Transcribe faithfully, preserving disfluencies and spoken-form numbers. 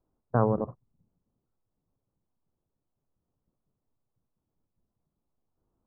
Ah, bueno.